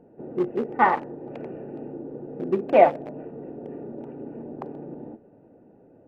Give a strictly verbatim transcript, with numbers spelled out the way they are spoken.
This is hot. Be careful.